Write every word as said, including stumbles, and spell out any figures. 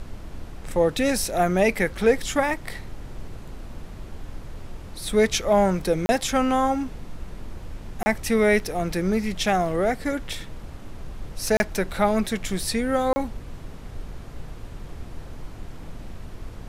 For this I make a click track, switch on the metronome, activate on the MIDI channel record, set the counter to zero,